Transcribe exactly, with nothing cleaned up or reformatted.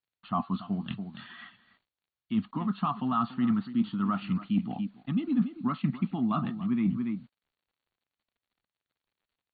Gorbachev was holding. If Gorbachev allows freedom of speech to the Russian people, and maybe the Russian people love it, maybe they, maybe they